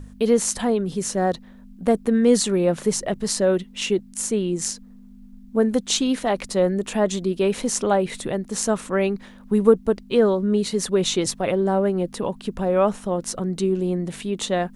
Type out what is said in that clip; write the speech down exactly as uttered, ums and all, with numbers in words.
It is time, he said, that the misery of this episode should cease. When the chief actor in the tragedy gave his life to end the suffering, we would but ill meet his wishes by allowing it to occupy our thoughts unduly in the future.